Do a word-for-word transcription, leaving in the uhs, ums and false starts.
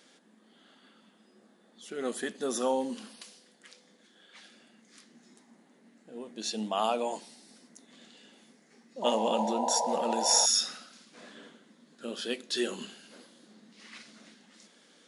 Schöner Fitnessraum. Ja, ein bisschen mager. Aber ansonsten alles perfekt hier.